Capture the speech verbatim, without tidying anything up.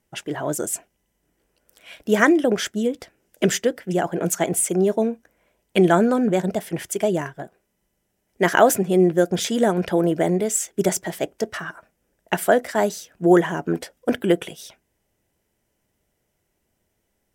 Spielhauses. Die Handlung spielt, im Stück wie auch in unserer Inszenierung, in London während der fünfziger Jahre. Nach außen hin wirken Sheila und Tony Bendis wie das perfekte Paar. Erfolgreich, wohlhabend und glücklich.